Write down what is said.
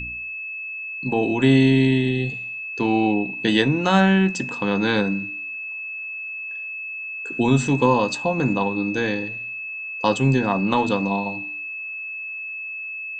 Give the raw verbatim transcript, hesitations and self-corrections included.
뭐 우리도 옛날 집 가면은 그 온수가 처음엔 나오는데 나중 되면 안 나오잖아.